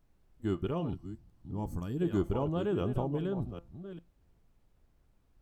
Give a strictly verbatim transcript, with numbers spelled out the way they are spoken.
Gudbrand. Det var flere Gudbrand her i den familien.